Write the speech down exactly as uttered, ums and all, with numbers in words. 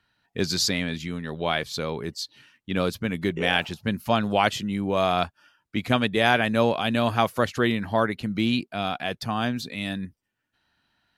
is the same as you and your wife. So it's, you know, it's been a good yeah. match. It's been fun watching you uh, become a dad. I know, I know how frustrating and hard it can be uh, at times. And